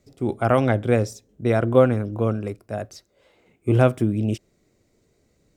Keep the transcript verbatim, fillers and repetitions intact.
to a wrong address, they are gone and gone like that. You'll have to initiate